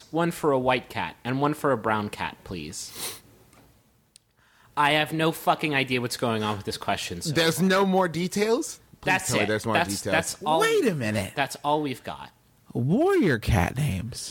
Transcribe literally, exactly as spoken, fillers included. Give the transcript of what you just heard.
One for a white cat, and one for a brown cat, please. I have no fucking idea what's going on with this question. So there's far. no more details? Please that's tell it. Me there's more that's, details. That's all, Wait a minute. That's all we've got. Warrior cat names.